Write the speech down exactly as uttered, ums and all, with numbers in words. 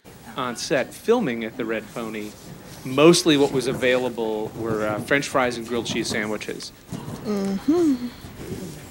On set, filming at the Red Pony, mostly what was available were uh, French fries and grilled cheese sandwiches. Mm-hmm.